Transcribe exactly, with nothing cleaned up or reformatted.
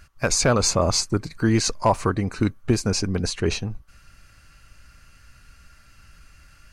At Salesas, the degrees offered include Business Administration.